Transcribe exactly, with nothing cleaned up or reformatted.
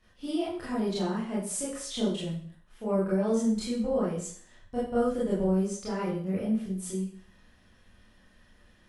He and Khadija had six children, four girls and two boys, but both of the boys died in their infancy.